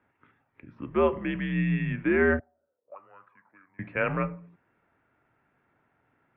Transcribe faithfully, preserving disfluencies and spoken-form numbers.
Okay, so about maybe there. I want to create a new camera.